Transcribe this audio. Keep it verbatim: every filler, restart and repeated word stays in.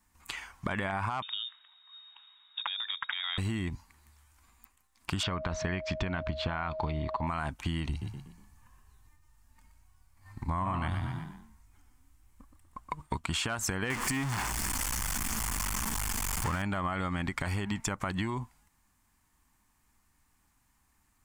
Baada ya hapo hii kisha utaselect tena picha yako hii kwa mara ya pili. Maona ukisha select unaenda mahali wameandika edit hapa juu.